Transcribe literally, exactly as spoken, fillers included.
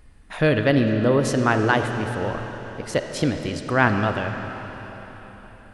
Heard of any Lois in my life before, except Timothy's grandmother.